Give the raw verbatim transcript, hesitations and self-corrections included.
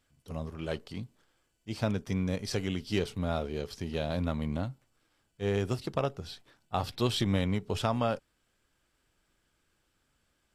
τον Ανδρουλάκη. Είχαν την εισαγγελική, ας πούμε, άδεια αυτή για ένα μήνα. Ε, δόθηκε παράταση. Αυτό σημαίνει πως άμα